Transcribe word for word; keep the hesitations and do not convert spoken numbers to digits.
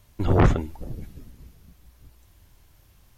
Pfaffenhoffen